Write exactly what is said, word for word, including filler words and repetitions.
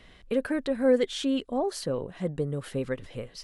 It occurred to her that she also had been no favorite of his.